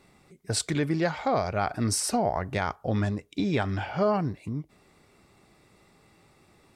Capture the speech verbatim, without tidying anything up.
Jag skulle vilja höra en saga om en enhörning.